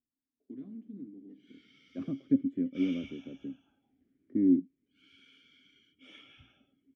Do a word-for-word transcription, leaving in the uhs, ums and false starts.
고량주는 먹어봤어요. 아 고량주요? 예 맞아요 맞아요. 그